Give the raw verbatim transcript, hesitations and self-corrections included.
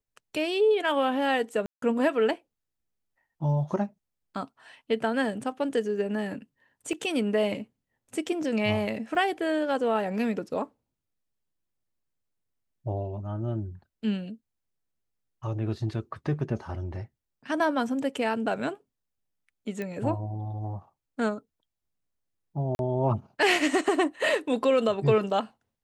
게임이라고 해야 할지 그런 거 해볼래? 어, 그래? 어, 일단은 첫 번째 주제는 치킨인데, 치킨 어, 중에 후라이드가 좋아, 양념이 더 좋아? 어, 나는, 음, 아, 근데 이거 진짜 그때그때 다른데? 하나만 선택해야 한다면? 이 중에서? 어, 응, 어, 못 고른다, 못 일, 고른다.